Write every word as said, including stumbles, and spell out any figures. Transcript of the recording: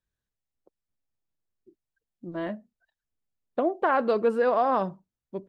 né? Então tá, Douglas, eu, ó, vou